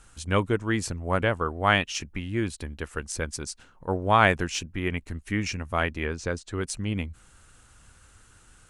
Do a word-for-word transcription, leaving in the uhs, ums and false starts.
There's no good reason whatever why it should be used in different senses, or why there should be any confusion of ideas as to its meaning.